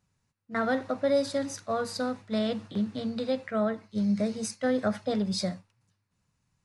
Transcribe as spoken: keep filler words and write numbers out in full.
Naval operations also played an indirect role in the history of television.